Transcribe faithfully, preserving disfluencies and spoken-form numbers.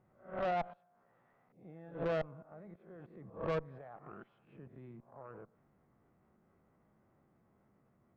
Uh, and um, I think it's fair to say bug zappers should be part of